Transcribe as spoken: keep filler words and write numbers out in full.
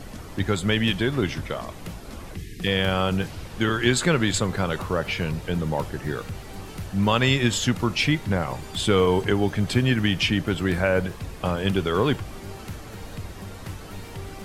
because maybe you did lose your job. And there is going to be some kind of correction in the market here. Money is super cheap now, so it will continue to be cheap as we head uh, into the early